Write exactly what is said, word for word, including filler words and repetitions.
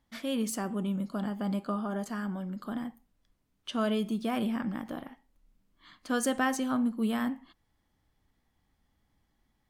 خیلی صبوری می کند و نگاه ها را تحمل می کند. چاره دیگری هم ندارد. تازه بعضی ها می گویند